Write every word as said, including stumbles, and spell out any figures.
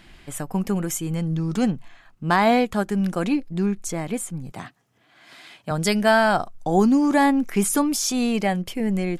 그래서 공통으로 쓰이는 눌은 말 더듬거릴 눌자를 씁니다. 언젠가 어눌한 글솜씨란 표현을